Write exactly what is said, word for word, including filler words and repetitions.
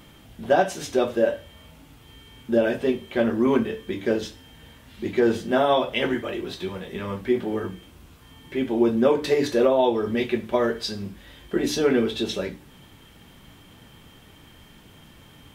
that's the stuff that that I think kind of ruined it, because because now everybody was doing it, you know, and people were people with no taste at all were making parts, and pretty soon it was just like